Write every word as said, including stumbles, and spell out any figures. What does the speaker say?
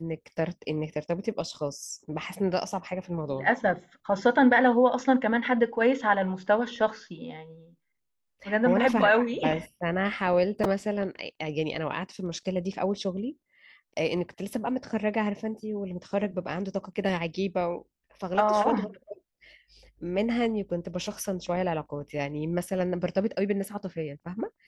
انك ترت... انك ترتبطي باشخاص، بحس ان ده اصعب حاجه في الموضوع. للأسف، خاصة بقى لو هو أصلا كمان حد كويس على المستوى الشخصي يعني. بجد أنا هو انا بحبه فاهمه، قوي. بس انا حاولت مثلا، يعني انا وقعت في المشكله دي في اول شغلي. آه، ان كنت لسه بقى متخرجه، عارفه انت، واللي متخرج بيبقى عنده طاقه كده عجيبه و... فغلطت شويه اه. غلطات. منها اني كنت بشخصن شويه العلاقات، يعني مثلا برتبط قوي بالناس عاطفيا، فاهمه.